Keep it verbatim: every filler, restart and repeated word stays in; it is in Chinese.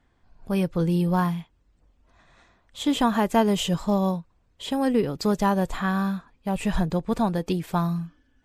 我也不例外。世雄还在的时候，身为旅游作家的他要去很多不同的地方，